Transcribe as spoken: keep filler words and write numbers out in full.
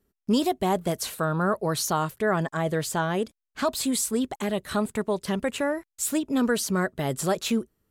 Need a bed that's firmer or softer on either side? Helps you sleep at a comfortable temperature? Sleep Number smart beds let you